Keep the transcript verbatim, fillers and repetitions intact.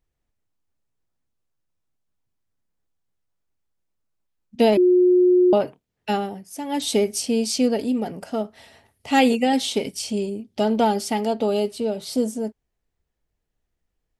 对，我呃上个学期修了一门课，他一个学期短短三个多月就有四次。